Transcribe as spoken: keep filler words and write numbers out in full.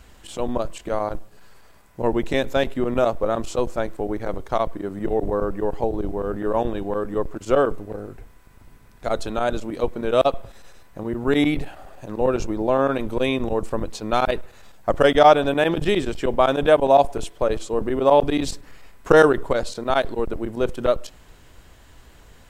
so much, God. Lord, we can't thank you enough, but I'm so thankful we have a copy of your word, your holy word, your only word, your preserved word. God, tonight as we open it up and we read, and Lord, as we learn and glean, Lord, from it tonight, I pray, God, in the name of Jesus, you'll bind the devil off this place. Lord, be with all these prayer requests tonight, Lord, that we've lifted up to